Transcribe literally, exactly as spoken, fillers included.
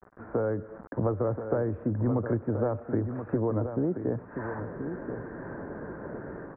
к возрастающей демократизации всего на свете,